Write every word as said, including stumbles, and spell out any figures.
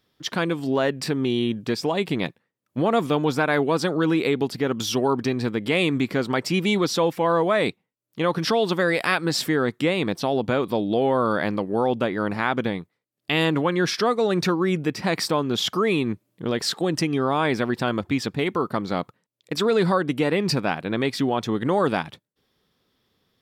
which kind of led to me disliking it. One of them was that I wasn't really able to get absorbed into the game because my T V was so far away. You know, Control is a very atmospheric game. It's all about the lore and the world that you're inhabiting. And when you're struggling to read the text on the screen, you're like squinting your eyes every time a piece of paper comes up. It's really hard to get into that, and it makes you want to ignore that.